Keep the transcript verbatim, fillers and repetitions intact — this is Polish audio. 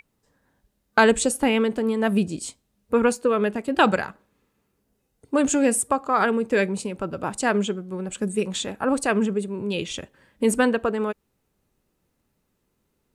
ale przestajemy to nienawidzić. Po prostu mamy takie, dobra, mój brzuch jest spoko, ale mój tyłek mi się nie podoba. Chciałabym, żeby był na przykład większy, albo chciałabym, żeby był mniejszy, więc będę podejmować